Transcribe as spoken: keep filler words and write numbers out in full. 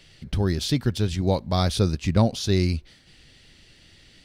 Victoria's Secrets as you walk by so that you don't see